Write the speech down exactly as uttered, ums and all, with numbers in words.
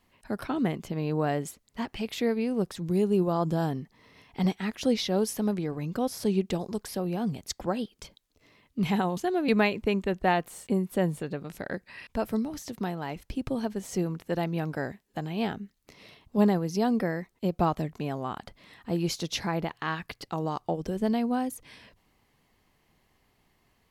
Her comment to me was, that picture of you looks really well done. And it actually shows some of your wrinkles so you don't look so young. It's great. Now, some of you might think that that's insensitive of her, but for most of my life, people have assumed that I'm younger than I am. When I was younger, it bothered me a lot. I used to try to act a lot older than I was